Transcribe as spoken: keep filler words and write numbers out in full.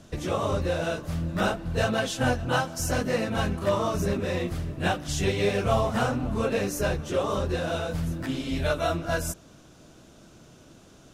جادت مبدأ مشهد مقصد من کاظمه، نقشه راهم گل سجادت میروم از